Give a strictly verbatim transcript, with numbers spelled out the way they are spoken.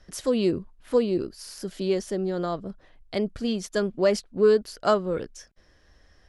It's for you, for you, Sofia Semyonova, and please don't waste words over it.